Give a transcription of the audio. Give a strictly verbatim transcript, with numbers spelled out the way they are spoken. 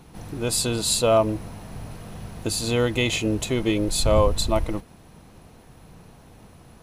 This is um, this is irrigation tubing, so it's not going to